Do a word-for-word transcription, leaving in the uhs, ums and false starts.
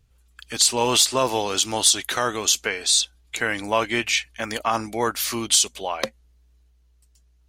Its lowest level is mostly cargo space, carrying luggage and the onboard food supply.